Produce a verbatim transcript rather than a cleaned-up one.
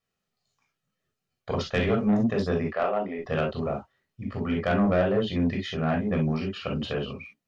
Posteriorment es dedicà a la literatura i publicà novel·les i un diccionari de músics francesos.